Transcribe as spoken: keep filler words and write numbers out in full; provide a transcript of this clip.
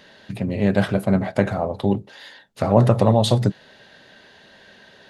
كيميائية داخلة فأنا محتاجها على طول. فهو أنت طالما وصلت